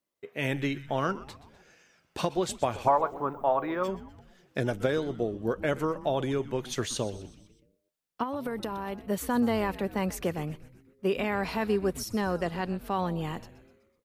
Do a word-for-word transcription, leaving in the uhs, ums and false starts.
Andy Arndt, published by Harlequin Audio, and available wherever audiobooks are sold. Oliver died the Sunday after Thanksgiving, the air heavy with snow that hadn't fallen yet.